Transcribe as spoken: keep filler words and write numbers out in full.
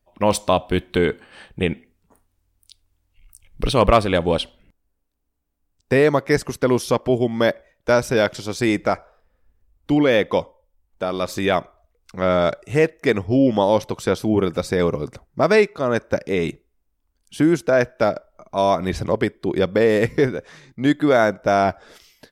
nostaa pyttyä, niin se on Brasilian vuosi. Teemakeskustelussa puhumme tässä jaksossa siitä, tuleeko tällaisia ö, hetken huumaostoksia suurilta seuroilta. Mä veikkaan, että ei. Syystä, että A, niissä on opittu, ja B, nykyään tämä